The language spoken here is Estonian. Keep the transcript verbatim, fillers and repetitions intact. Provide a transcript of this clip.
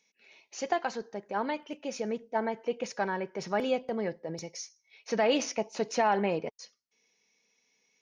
Seda kasutati ametlikes ja mitteametlikes kanalites valijate mõjutamiseks, seda eeskätt sotsiaalmeedias.